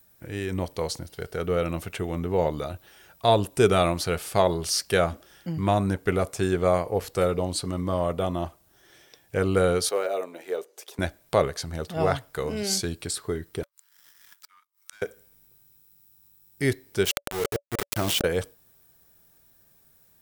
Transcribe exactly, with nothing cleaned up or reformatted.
i något avsnitt vet jag, då är det någon förtroendeval där. Alltid där de så är falska, mm. manipulativa, ofta är det de som är mördarna. Eller så är de helt knäppa, liksom, helt ja. wacko, mm. psykiskt sjuka. Ytterst kanske ett